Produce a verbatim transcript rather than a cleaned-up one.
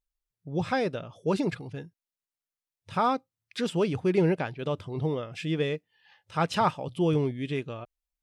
无害的活性成分。它之所以会令人感觉到疼痛啊，是因为它恰好作用于这个